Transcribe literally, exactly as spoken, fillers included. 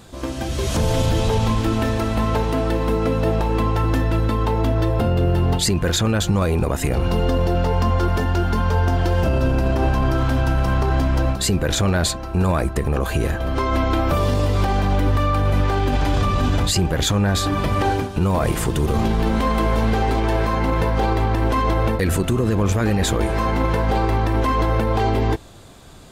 Sin personas no hay innovación. Sin personas no hay tecnología. Sin personas no hay futuro. El futuro de Volkswagen es hoy.